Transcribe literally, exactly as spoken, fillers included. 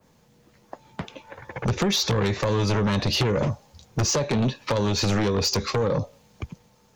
The first story follows the romantic hero; the second follows his realistic foil.